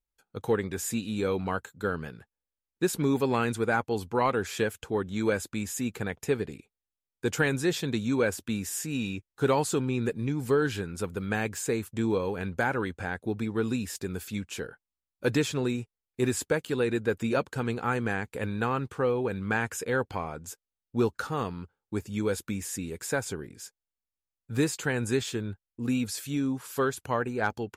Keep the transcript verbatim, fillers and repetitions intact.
according to C E O Mark Gurman. This move aligns with Apple's broader shift toward U S B C connectivity. The transition to U S B C could also mean that new versions of the MagSafe Duo and battery pack will be released in the future. Additionally, it is speculated that the upcoming iMac and non-Pro and Max AirPods will come with U S B C accessories. This transition leaves few first-party Apple